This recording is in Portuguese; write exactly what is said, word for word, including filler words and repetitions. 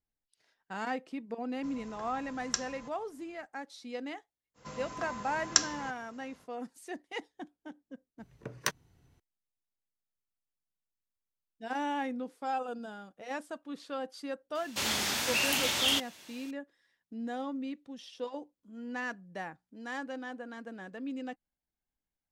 Ai, que bom, né, menina? Olha, mas ela é igualzinha a tia, né? Deu trabalho na, na infância. Ai, não fala não. Essa puxou a tia todinha. Você tem noção, minha filha não me puxou nada. Nada, nada, nada, nada. A menina.